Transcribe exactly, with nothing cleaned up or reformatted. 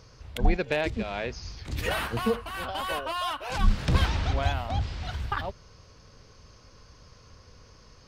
Are we the bad guys? Wow.